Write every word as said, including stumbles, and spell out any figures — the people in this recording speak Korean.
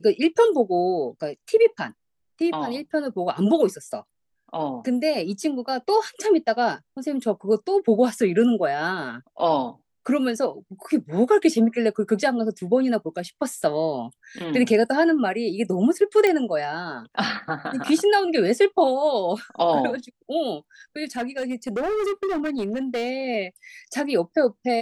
그 일 편 보고, 그러니까 티비판, 티비판 어. 일 편을 보고 안 보고 있었어. 어. 근데 이 친구가 또 한참 있다가 선생님 저 그거 또 보고 왔어 이러는 거야. 어. 그러면서 그게 뭐가 그렇게 재밌길래 그 극장 가서 두 번이나 볼까 싶었어. 음. 근데 걔가 또 하는 말이 이게 너무 슬프대는 거야. 귀신 나오는 게 왜 슬퍼? 어. 그래가지고 어. 그리고 자기가 너무 슬픈 장면이 있는데 자기 옆에 옆에